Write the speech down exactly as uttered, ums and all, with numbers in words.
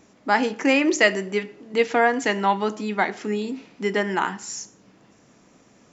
but he claims that the difference and novelty rightfully didn't last